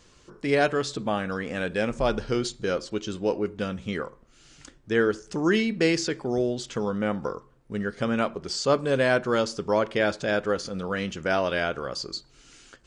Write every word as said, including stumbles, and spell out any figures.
the address to binary and identified the host bits, which is what we've done here. There are three basic rules to remember when you're coming up with the subnet address, the broadcast address, and the range of valid addresses.